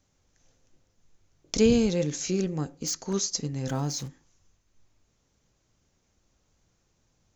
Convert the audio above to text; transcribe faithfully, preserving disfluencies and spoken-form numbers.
трейлер фильма искусственный разум